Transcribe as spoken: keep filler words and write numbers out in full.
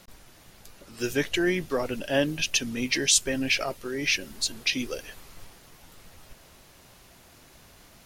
The victory brought an end to major Spanish operations in Chile.